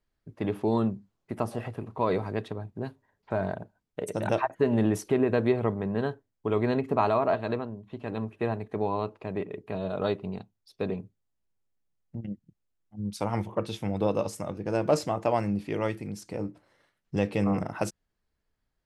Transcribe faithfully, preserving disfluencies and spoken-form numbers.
التليفون، في تصحيح تلقائي وحاجات شبه كده. تصدق. فحاسس ان السكيل ده بيهرب مننا، ولو جينا نكتب على ورقة غالبا في كلام كتير هنكتبه غلط كرايتنج يعني سبيلنج. مم. بصراحة ما فكرتش في الموضوع ده أصلا قبل كده، بسمع طبعا إن في رايتنج سكيل، لكن اه حاسس